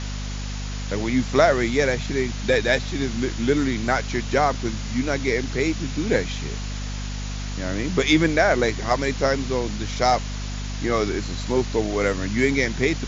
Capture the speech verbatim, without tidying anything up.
Like when you flat rate, yeah, that shit ain't, that that shit is li literally not your job because you're not getting paid to do that shit. You know what I mean? But even that, like, how many times on the shop, you know, it's a snowstorm or whatever, and you ain't getting paid to